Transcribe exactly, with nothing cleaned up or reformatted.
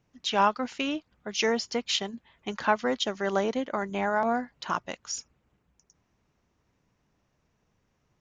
geography or jurisdiction, and coverage of related or narrower topics.